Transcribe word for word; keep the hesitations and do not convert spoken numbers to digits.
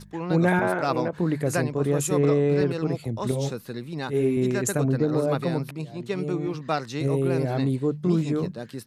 wspólnego z tą Una, sprawą. una publicación Zdaniem posła podría Ziobro, ser, premier por mógł ejemplo, ostrzec Rywina i eh, está dlatego muy ten de moda rozmawiając z Michnikiem był już bardziej eh, oględny. amigo Michnik tuyo jednak jest